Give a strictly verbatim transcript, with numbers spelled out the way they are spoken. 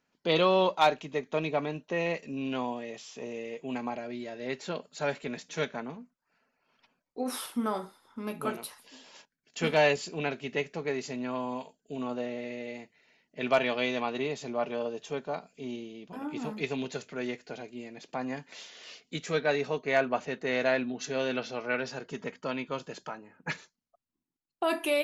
pero arquitectónicamente no es eh, una maravilla. De hecho, ¿sabes quién es Chueca, no? Uf, no, me Bueno, corcha. Chueca es un arquitecto que diseñó uno de el barrio gay de Madrid, es el barrio de Chueca, y bueno, hizo, Ah, hizo muchos proyectos aquí en España. Y Chueca dijo que Albacete era el museo de los horrores arquitectónicos de España. ok,